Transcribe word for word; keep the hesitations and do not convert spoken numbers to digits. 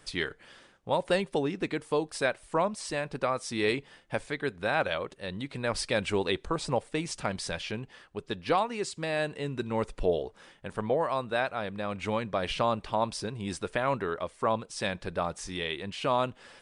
here. Well, thankfully, the good folks at from santa dot c a have figured that out, and you can now schedule a personal FaceTime session with the jolliest man in the North Pole. And for more on that, I am now joined by Sean Thompson. He's the founder of from santa dot c a. And Sean,